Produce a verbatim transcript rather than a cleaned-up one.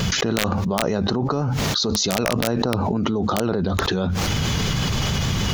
Schriftsteller war er Drucker, Sozialarbeiter und Lokalredakteur.